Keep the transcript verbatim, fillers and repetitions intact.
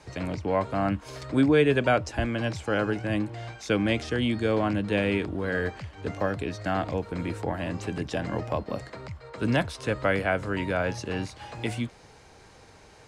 Thing was walk on. We waited about ten minutes for everything, so make sure you go on a day where the park is not open beforehand to the general public. The next tip I have for you guys is if you